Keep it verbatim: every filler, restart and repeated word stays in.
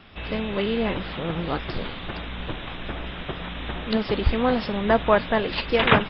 Then waiting for lucky. Nos dirigimos a la segunda puerta a la izquierda.